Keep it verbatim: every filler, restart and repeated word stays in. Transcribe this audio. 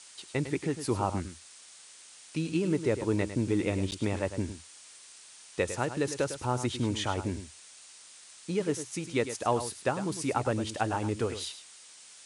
entwickelt zu haben. Die Ehe mit der Brünetten will er nicht mehr retten. Deshalb lässt das Paar sich nun scheiden. Iris zieht jetzt aus, da muss sie aber nicht alleine durch.